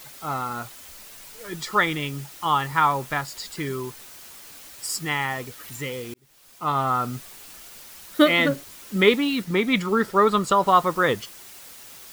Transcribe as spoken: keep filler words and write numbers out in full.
uh, training on how best to snag Zaid. Um, and maybe maybe Drew throws himself off a bridge.